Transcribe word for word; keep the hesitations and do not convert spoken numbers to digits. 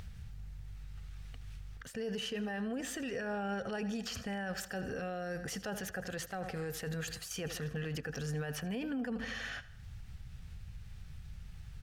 Следующая моя мысль, э, логичная э, ситуация, с которой сталкиваются, я думаю, что все абсолютно люди, которые занимаются неймингом.